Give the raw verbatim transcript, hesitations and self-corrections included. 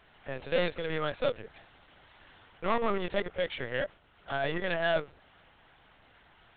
and today is going to be my subject. Normally when you take a picture here, uh, you're going to have